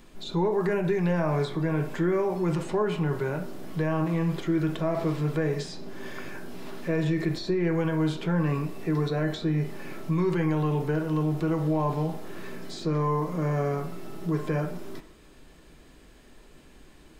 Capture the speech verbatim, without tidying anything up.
So what we're going to do now is we're going to drill with a Forstner bit down in through the top of the vase. As you could see, when it was turning, it was actually moving a little bit, a little bit of wobble. So uh, with that